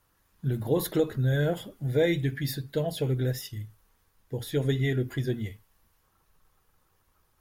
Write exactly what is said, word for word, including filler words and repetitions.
Le Großglockner veille depuis ce temps sur le glacier, pour surveiller le prisonnier.